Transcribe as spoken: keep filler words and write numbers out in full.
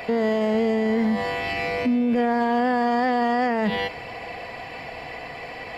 गा